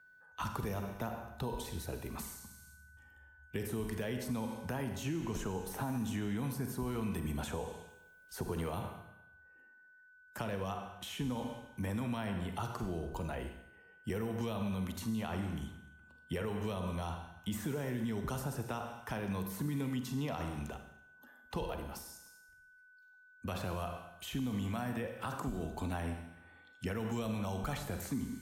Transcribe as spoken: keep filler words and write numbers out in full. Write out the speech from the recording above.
悪であったと記されています。列王記第一の第じゅうご章さんじゅうよん節を読んでみましょう。そこには、彼は主の目の前に悪を行い、ヤロブアムの道に歩み、ヤロブアムがイスラエルに犯させた彼の罪の道に歩んだとあります。バシャは主の御前で悪を行い、ヤロブアムが犯した罪、